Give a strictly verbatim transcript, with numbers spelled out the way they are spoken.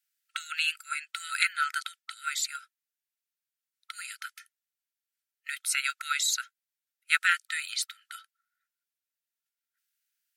Tuu niin kuin tuo ennalta tuttu ois jo. Tuijotat. Nyt se jo poissa. Ja päättyi istunto.